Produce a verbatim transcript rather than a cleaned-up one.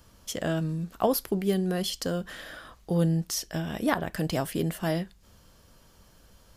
ähm, ausprobieren möchte. Und äh, ja, da könnt ihr auf jeden Fall